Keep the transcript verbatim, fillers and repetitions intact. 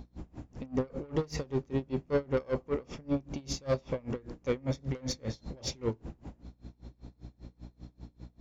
In the oldest hereditary people, the output of new T cells from the thymus glands was low.